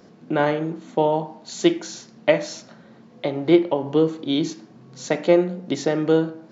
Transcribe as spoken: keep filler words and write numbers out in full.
nine four six S and Date of birth IS Second December